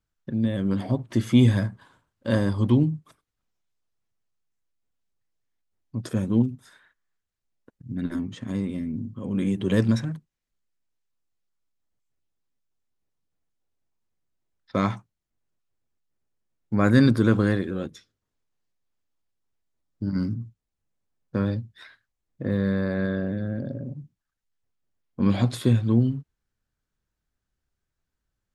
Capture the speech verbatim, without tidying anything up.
إن بنحط فيها آه هدوم. نحط فيها هدوم. ما أنا مش عايز يعني بقول إيه، دولاب مثلا. صح. وبعدين الدولاب غالي دلوقتي. مم. تمام. آه... وبنحط فيها هدوم.